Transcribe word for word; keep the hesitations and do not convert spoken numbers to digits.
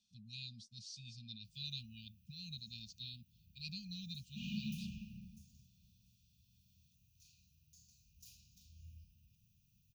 the Rams this season than I thought I would prior to today's game. And I don't know that if you lose